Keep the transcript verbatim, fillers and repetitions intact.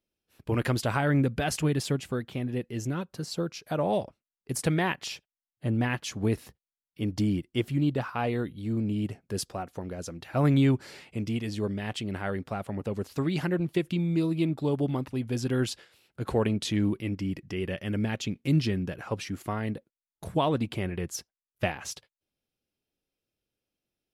But when it comes to hiring, the best way to search for a candidate is not to search at all. It's to match and match with Indeed. If you need to hire, you need this platform, guys. I'm telling you, Indeed is your matching and hiring platform with over three hundred fifty million global monthly visitors, according to Indeed data, and a matching engine that helps you find quality candidates fast.